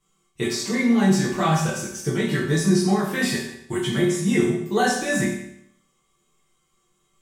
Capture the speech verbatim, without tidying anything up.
It streamlines your processes to make your business more efficient, which makes you less busy.